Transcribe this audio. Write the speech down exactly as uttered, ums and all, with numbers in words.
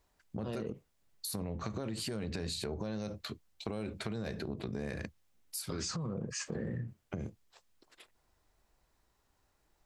全くそのかかる費用に対してお金がと取られ、取れないということで、そうなんですね。はい。